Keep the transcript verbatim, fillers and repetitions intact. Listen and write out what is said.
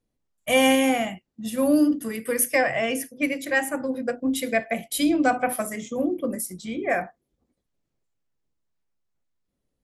É, junto, e por isso que é, é isso que eu queria tirar essa dúvida contigo. É pertinho, dá para fazer junto nesse dia?